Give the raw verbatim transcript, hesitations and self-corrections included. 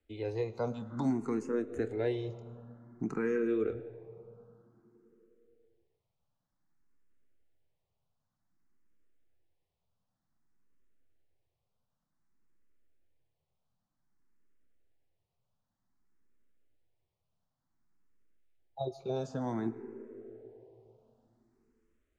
Y ya se cambia, boom, comienza a meterla ahí re duro. Ah, es que en ese momento.